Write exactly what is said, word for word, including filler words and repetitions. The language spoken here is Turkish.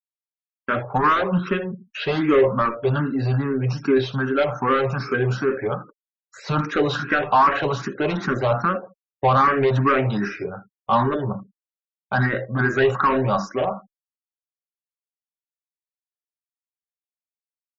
Ya Koray için şey yok, bak benim izlediğim vücut geliştirmeciler Koray için şöyle bir şey yapıyor. Sırt çalışırken ağır çalıştıkları için zaten forearm mecburen gelişiyor. Anladın mı? Hani böyle zayıf kalmıyor asla.